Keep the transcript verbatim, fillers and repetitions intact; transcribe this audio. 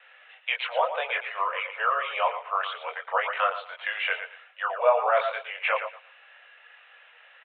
It's one thing if you're a very young person with a great constitution, you're well rested, you jump